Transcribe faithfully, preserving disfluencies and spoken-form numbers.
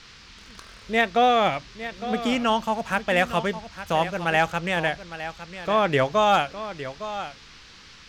เนี่ยก็เมื่อกี้น้องเขาก็พักไปแล้วเขาไปซ้อมกันมาแล้วครับเนี่ยก็เดี๋ยวก็เดี๋ยวก็